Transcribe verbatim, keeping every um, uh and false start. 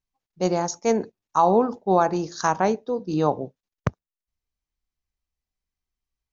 Bere azken aholkuari jarraitu diogu.